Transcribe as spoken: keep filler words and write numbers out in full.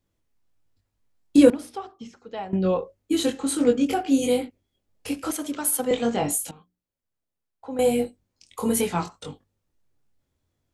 Io non sto discutendo, io cerco solo di capire che cosa ti passa per la testa, come, come sei fatto.